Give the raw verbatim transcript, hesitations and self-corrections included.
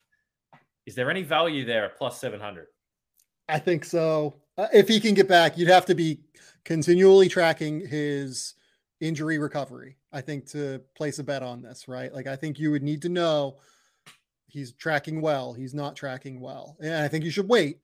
Is there any value there at plus seven hundred? I think so. Uh, if he can get back, you'd have to be continually tracking his injury recovery, I think, to place a bet on this, right? Like, I think you would need to know he's tracking well, he's not tracking well. And I think you should wait